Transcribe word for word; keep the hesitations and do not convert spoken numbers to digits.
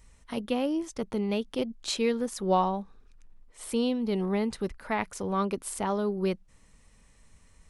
I gazed at the naked, cheerless wall, seamed and rent with cracks along its sallow width.